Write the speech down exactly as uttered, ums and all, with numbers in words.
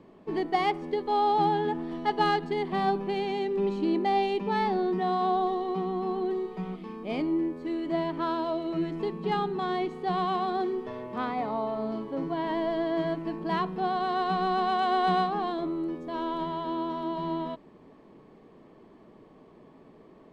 The best of all, about to help him, she made well known. Into the house of John, my son, hie all the wealth of Clapham.